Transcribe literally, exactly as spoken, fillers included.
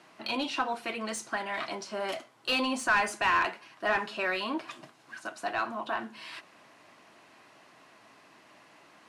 Any trouble fitting this planner into any size bag that I'm carrying. It's upside down the whole time.